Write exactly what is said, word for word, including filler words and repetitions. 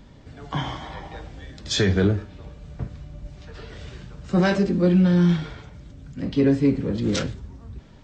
Τι ήθελε? Φοβάται ότι μπορεί να, να ακυρωθεί η κρουαζιέρα.